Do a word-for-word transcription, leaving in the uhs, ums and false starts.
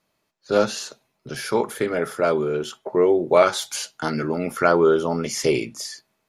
Thus, the short female flowers grow wasps and the long flowers only seeds.